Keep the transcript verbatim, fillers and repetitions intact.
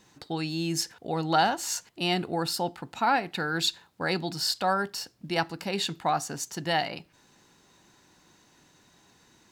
employees or less and or sole proprietors were able to start the application process today.